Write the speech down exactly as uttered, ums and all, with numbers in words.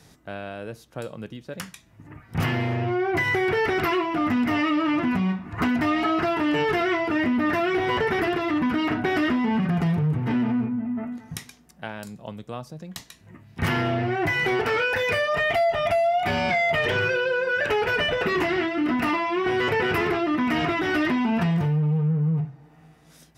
Uh, let's try it on the deep setting. And on the glass setting.